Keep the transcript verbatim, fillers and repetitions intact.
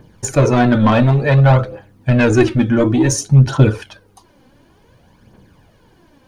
Minister seine Meinung ändert, wenn er sich mit Lobbyisten trifft.